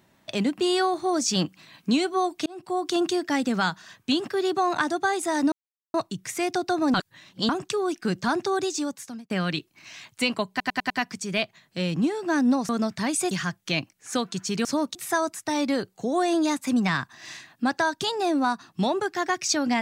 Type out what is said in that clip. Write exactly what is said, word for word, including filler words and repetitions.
エヌピーオー 法人乳房健康研究会ではピンクリボンアドバイザーの育成とともに乳がん教育担当理事を務めており、全国各地で、えー、乳がんのの大切発見、早期治療、早期さを伝える講演やセミナー、また近年は文部科学省が